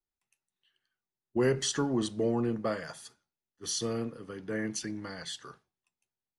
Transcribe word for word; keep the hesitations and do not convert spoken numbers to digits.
Webster was born in Bath, the son of a dancing master.